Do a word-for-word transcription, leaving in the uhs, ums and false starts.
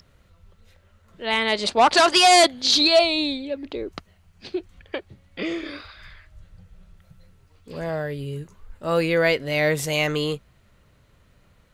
And I just walked off the edge. Yay! I'm a derp. Where are you? Oh, you're right there, Zammy.